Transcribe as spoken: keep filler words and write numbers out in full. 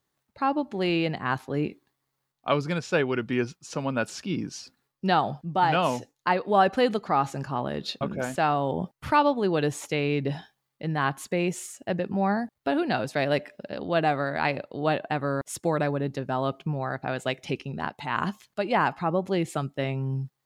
Probably an athlete. I was going to say, would it be a, someone that skis? No, but no. I well, I played lacrosse in college. Okay. So probably would have stayed in that space a bit more, but who knows, right? Like whatever I, whatever sport I would have developed more if I was like taking that path. But yeah, probably something